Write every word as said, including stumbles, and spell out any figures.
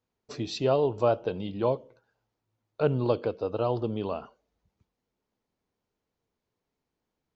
Oficial va tenir lloc en la catedral de Milà.